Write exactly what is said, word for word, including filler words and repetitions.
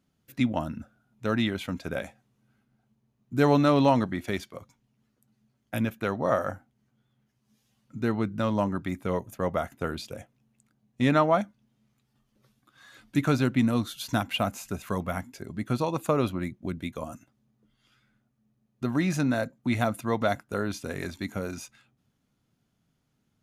fifty-one, thirty years from today, there will no longer be Facebook. And if there were, there would no longer be throw, Throwback Thursday. You know why? Because there'd be no snapshots to throw back to, because all the photos would be, would be gone. The reason that we have Throwback Thursday is because